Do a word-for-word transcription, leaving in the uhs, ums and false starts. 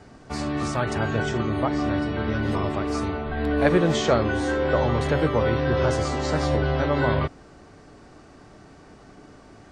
decide to have their children vaccinated with the M M R vaccine. Evidence shows that almost everybody who has a successful M M R